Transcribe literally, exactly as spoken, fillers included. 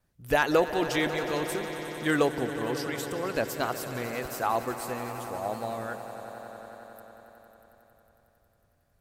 That local gym you go to, your local grocery store that's not Smith's, Albertsons, Walmart.